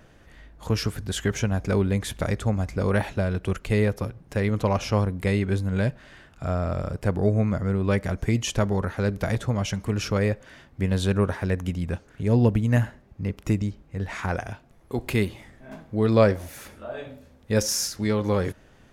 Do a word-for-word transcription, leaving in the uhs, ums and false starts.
خشوا في الديسكريبشن هتلاقوا اللينكس بتاعتهم. هتلاقوا رحله لتركيا تقريبا طالعه الشهر الجاي باذن الله. آه تابعوهم، اعملوا لايك على البيج، تابعوا الرحلات بتاعتهم عشان كل شويه بينزلوا رحلات جديده. يلا بينا نبتدي الحلقه. اوكي we're live. live yes we are live.